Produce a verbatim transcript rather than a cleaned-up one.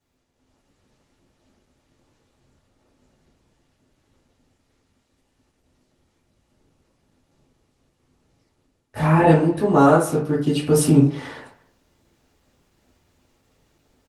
Cara, é muito massa, porque, tipo assim,